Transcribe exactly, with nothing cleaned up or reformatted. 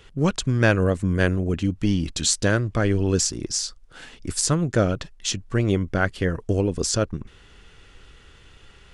What manner of man would you be to stand by Ulysses, if some god should bring him back here all of a sudden?